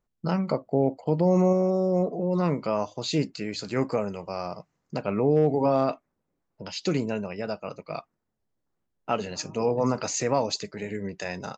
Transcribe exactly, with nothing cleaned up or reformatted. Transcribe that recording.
なんかこう、子供をなんか欲しいっていう人でよくあるのが、なんか老後が、なんか一人になるのが嫌だからとか、あるじゃないですか。老後なんか世話をしてくれるみたいな。